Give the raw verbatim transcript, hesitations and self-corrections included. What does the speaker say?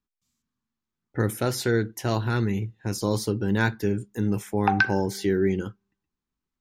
Professor Telhami has also been active in the foreign policy arena.